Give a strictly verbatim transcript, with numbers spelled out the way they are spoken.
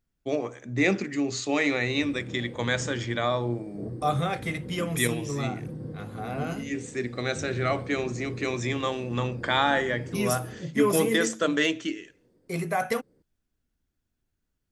Bom, dentro de um sonho ainda, que ele começa a girar o, Aham, aquele o peãozinho lá. peãozinho. Aham. Isso, ele começa a girar o peãozinho, o peãozinho não, não cai, aquilo Isso. lá. O E o peãozinho, contexto ele, também que ele dá até